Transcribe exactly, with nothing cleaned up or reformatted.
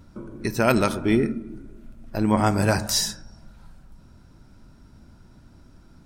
يتعلق بالمعاملات.